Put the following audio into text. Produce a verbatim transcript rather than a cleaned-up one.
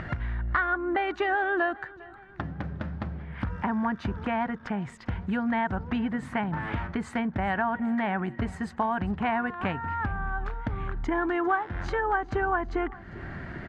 I made you look. And once you get a taste, you'll never be the same. This ain't that ordinary, this is fourteen karat cake. Tell me what you, what you, what you